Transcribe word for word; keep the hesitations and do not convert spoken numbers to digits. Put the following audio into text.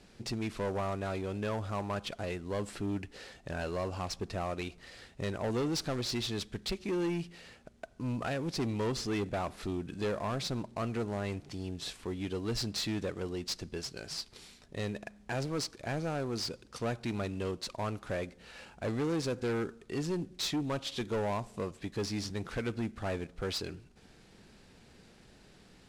to me for a while now, you'll know how much I love food and I love hospitality. And although this conversation is particularly, I would say mostly about food, there are some underlying themes for you to listen to that relates to business. And as I was as I was collecting my notes on Craig, I realized that there isn't too much to go off of because he's an incredibly private person.